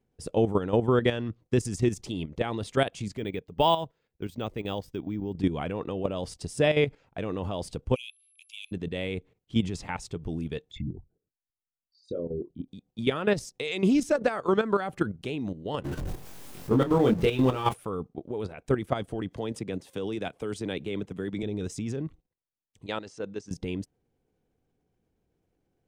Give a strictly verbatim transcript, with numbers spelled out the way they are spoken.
over and over again. This is his team. Down the stretch, he's going to get the ball. There's nothing else that we will do. I don't know what else to say. I don't know how else to put it. At the end of the day, he just has to believe it too. So Giannis, and he said that, remember, after game one. Remember when Dame went off for, what was that, thirty-five, forty points against Philly, that Thursday night game at the very beginning of the season? Giannis said this is Dame's.